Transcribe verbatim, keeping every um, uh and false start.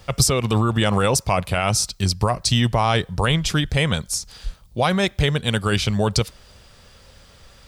Episode of the Ruby on Rails podcast is brought to you by Braintree Payments. Why make payment integration more difficult?